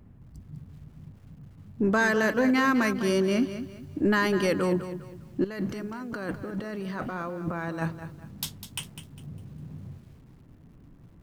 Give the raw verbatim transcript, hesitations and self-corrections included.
Baala ɗo nyama gene nange ɗo. Ladde manga ɗo dari ha ɓawo baala.